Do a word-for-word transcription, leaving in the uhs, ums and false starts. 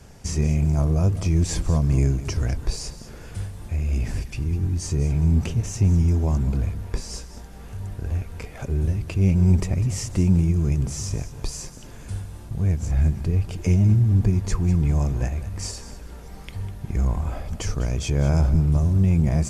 Seeing a love juice from you drips, effusing, kissing you on lips, lick, licking, tasting you in sips, with a dick in between your legs, your treasure moaning as